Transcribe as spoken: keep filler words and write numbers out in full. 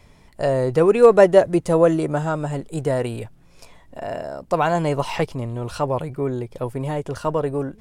دوري وبدأ بتولي مهامه الإدارية. طبعا أنا يضحكني إنه الخبر يقول لك أو في نهاية الخبر يقول